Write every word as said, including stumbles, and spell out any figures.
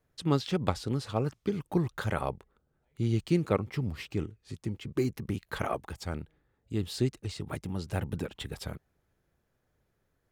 منٛز چھےٚ بسن ہنٛز حالت بالکل خراب۔ یہ یقین کرن چھ مشکل ز تم چھ بیٚیہ تہٕ بیٚیہ خراب گژھان، ییٚمہ سۭتۍ أسۍ وتہ منٛز دربدر چھ گژھان۔